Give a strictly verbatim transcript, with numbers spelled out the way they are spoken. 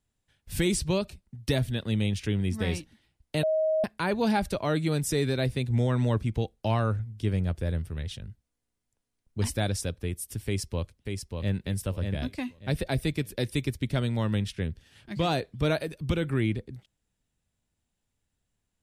Facebook, definitely mainstream these right. days. And I will have to argue and say that I think more and more people are giving up that information with status updates to Facebook, Facebook, and, and stuff like and, that. Okay, I, th- I think it's I think it's becoming more mainstream. Okay. But but I, but agreed.